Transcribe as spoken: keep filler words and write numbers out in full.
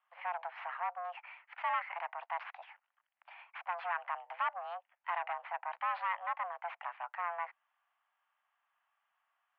fordów zachodnich w celach reporterskich. Spędziłam tam dwa dni, robiąc reportaże na tematy spraw lokalnych.